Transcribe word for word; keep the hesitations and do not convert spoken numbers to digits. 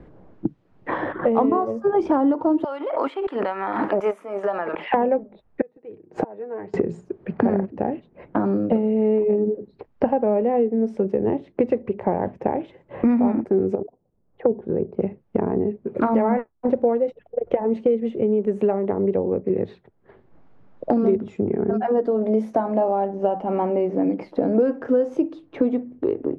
Ee, Ama aslında Sherlock Holmes öyle o şekilde mi? Dizisini izlemedim. Sherlock kötü değil. Sadece narsist bir karakter. Anladım. Ee, daha böyle nasıl denir? Gıcık bir karakter. Hı-hı. Baktığınız zaman. Çok zeki yani. Ya bence bu arada gelmiş geçmiş en iyi dizilerden biri olabilir Onu, diye düşünüyorum. Evet, o listemde vardı zaten, ben de izlemek istiyorum. Böyle klasik çocuk